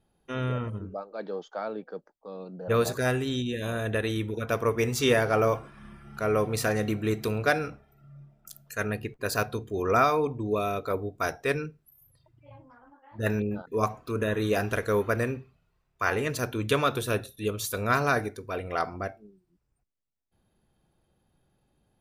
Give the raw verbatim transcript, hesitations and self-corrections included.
Ya, dari Hmm, Bangka jauh sekali ke ke daerah jauh Bangka. sekali ya, dari ibu kota provinsi ya. Kalau kalau misalnya di Belitung kan karena kita satu pulau, dua kabupaten, dan Ya, waktu dari antar kabupaten palingan satu jam atau satu jam setengah lah gitu paling lambat. hmm.